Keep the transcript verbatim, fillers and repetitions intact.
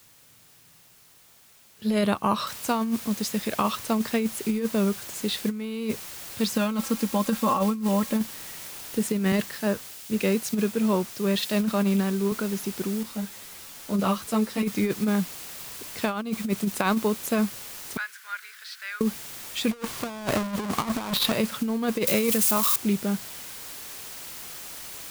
lernen achtsam oder sich in Achtsamkeit zu üben. Wirklich, das ist für mich persönlich so der Boden von allem geworden, dass ich merke, wie geht es mir überhaupt. Und erst dann kann ich dann schauen, was ich brauche. Und Achtsamkeit übt man, keine Ahnung, mit dem Zähneputzen, zwanzig Mal gleiche Stelle, schrauben, beim Abwaschen, einfach nur bei einer Sache bleiben.